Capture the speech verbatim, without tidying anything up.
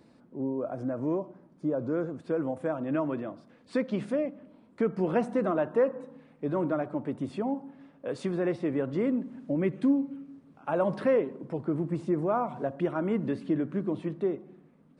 ou Aznavour, qui à deux seuls vont faire une énorme audience. Ce qui fait que pour rester dans la tête, et donc dans la compétition, euh, si vous allez chez Virgin, on met tout à l'entrée pour que vous puissiez voir la pyramide de ce qui est le plus consulté.